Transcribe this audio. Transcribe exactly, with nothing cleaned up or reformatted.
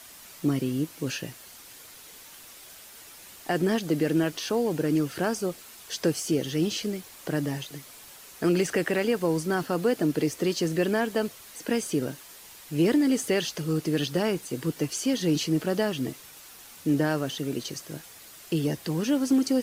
Марии Пуше. Однажды Бернард Шоу обронил фразу, что все женщины продажны. Английская королева, узнав об этом при встрече с Бернардом, спросила: «Верно ли, сэр, что вы утверждаете, будто все женщины продажны?» «Да, Ваше Величество». «И я тоже», — возмутилась